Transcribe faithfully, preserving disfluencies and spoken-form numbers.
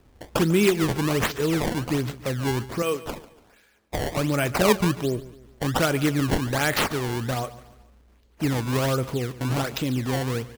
to me, it was the most illustrative of the approach. And when I tell people and try to give them some backstory about, you know, the article and how it came together,